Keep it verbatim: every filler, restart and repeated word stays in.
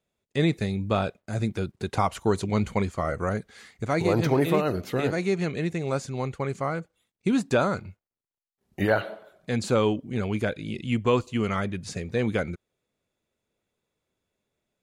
anything, but I think the, the top score is a one twenty-five, right? If I gave one twenty-five, him that's right. If I gave him anything less than one twenty-five, he was done. Yeah. And so, you know, we got, you both, you and I did the same thing. We got into